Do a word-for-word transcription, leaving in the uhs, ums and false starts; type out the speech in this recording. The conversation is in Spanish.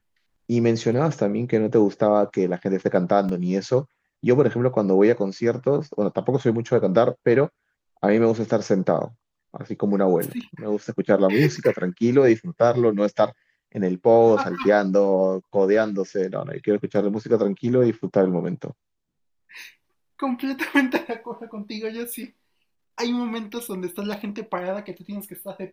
Y mencionabas también que no te gustaba que la gente esté cantando ni eso. Yo, por ejemplo, cuando voy a conciertos, bueno, tampoco soy mucho de cantar, pero a mí me gusta estar sentado, así como un abuelo. Me gusta escuchar la música tranquilo, disfrutarlo, no estar en el pogo, salteando, codeándose. No, no, yo quiero escuchar la música tranquilo y disfrutar el momento. Completamente de acuerdo contigo, yo sí. Hay momentos donde está la gente parada que tú tienes que estar de